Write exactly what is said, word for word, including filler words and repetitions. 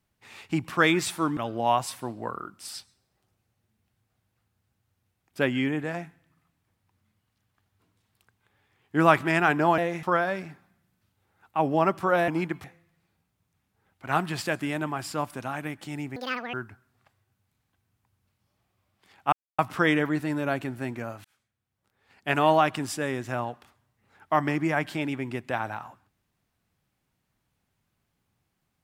He prays for a loss for words. Is that you today? You're like, man, I know I pray. I want to pray. I need to pray. But I'm just at the end of myself that I can't even get out of word. I've prayed everything that I can think of. And all I can say is help. Or maybe I can't even get that out.